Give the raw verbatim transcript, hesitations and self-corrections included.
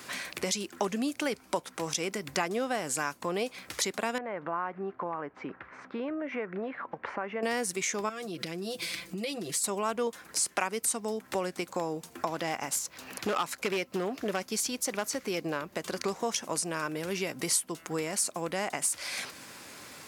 kteří odmítli podpořit daňové zákony připravené vládní koalicí s tím, že v nich obsažené zvyšování daní není v souladu s pravicovou politikou O D S. No a v květnu dva tisíce dvacet jedna Petr Tluchoř oznámil, že vystupuje z O D S.